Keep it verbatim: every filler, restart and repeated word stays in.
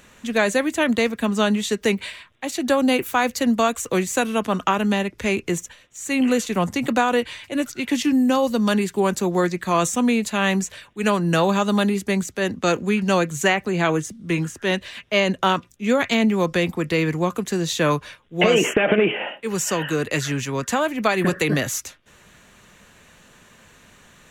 You guys, every time David comes on, you should think, I should donate five, ten bucks, or you set it up on automatic pay. It's seamless. You don't think about it. And it's because you know the money's going to a worthy cause. So many times we don't know how the money's being spent, but we know exactly how it's being spent. And um, your annual banquet, David, welcome to the show. Was, hey, Stephanie. It was so good, as usual. Tell everybody what they missed.